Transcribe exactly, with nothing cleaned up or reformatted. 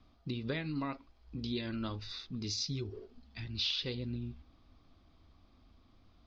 The event marked the end of the Sioux and Cheyenne